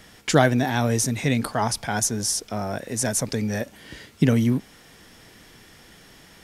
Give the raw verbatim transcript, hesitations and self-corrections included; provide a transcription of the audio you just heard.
driving the alleys and hitting cross passes, uh, is that something that, you know, you